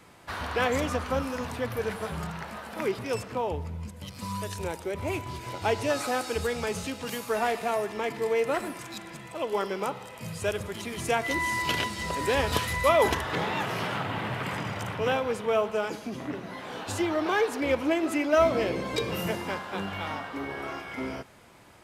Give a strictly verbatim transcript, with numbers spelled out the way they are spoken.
Now here's a fun little trick with a bu- Oh, he feels cold. That's not good. Hey, I just happened to bring my super duper high powered microwave oven. I'll warm him up, set it for two seconds, and then, whoa! Well, that was well done. She reminds me of Lindsay Lohan.